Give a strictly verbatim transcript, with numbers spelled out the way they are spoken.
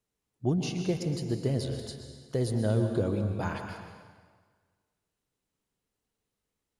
Once you get into the desert, there's no going back.